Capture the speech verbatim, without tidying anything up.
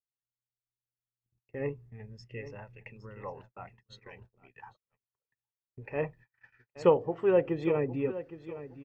Okay, and in this case, I have to convert it all back to string. Okay, so hopefully that gives you an idea.